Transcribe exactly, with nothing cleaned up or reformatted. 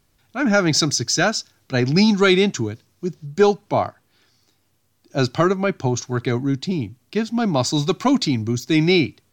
I'm having some success, but I leaned right into it with Built Bar as part of my post-workout routine. It gives my muscles the protein boost they need.